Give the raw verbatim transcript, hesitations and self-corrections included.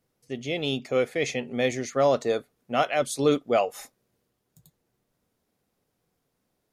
The Gini coefficient measures relative, not absolute, wealth.